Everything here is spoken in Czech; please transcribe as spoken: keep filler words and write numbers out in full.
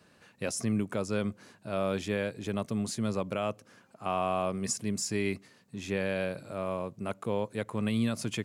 jasným důkazem, že, že na to musíme zabrat a myslím si, že jako, jako není na co čekat.